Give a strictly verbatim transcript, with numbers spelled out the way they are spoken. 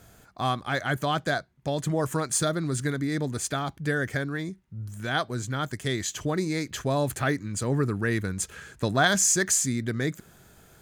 Um, I, I thought that Baltimore front seven was going to be able to stop Derrick Henry. That was not the case. twenty-eight twelve Titans over the Ravens. The last six seed to make